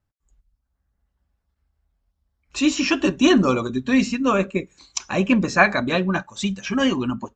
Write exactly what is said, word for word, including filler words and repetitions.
Sí, sí, yo te entiendo. Lo que te estoy diciendo es que hay que empezar a cambiar algunas cositas. Yo no digo que no, pues,